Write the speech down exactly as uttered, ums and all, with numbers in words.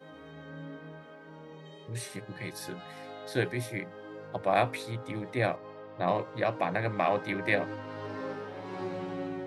不行，不可以吃，所以必须我把它皮丢掉，然后也要把那个毛丢掉。